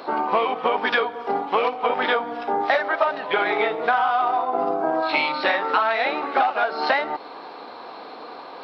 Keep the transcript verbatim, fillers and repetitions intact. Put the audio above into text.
Whoop-whoopie-doo, whoop-whoopie-doo, everybody's doing it now. She said, I ain't got a cent.